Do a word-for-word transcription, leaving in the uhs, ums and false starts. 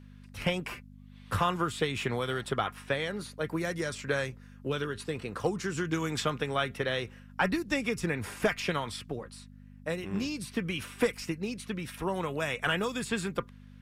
tank conversation, whether it's about fans like we had yesterday, whether it's thinking coaches are doing something like today. I do think it's an infection on sports, and it mm. needs to be fixed. It needs to be thrown away. And I know this isn't the